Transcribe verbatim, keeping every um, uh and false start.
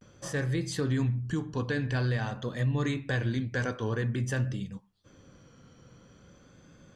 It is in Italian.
servizio di un più potente alleato e morì per l'imperatore bizantino.